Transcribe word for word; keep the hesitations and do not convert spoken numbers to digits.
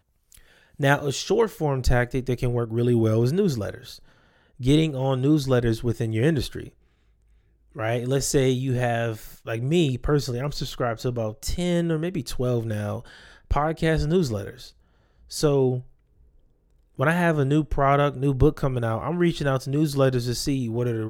Now, a short form tactic that can work really well is newsletters. Getting on newsletters within your industry, right? Let's say you have, like me personally, I'm subscribed to about ten or maybe twelve now podcast newsletters. So when I have a new product, new book coming out, I'm reaching out to newsletters to see what are the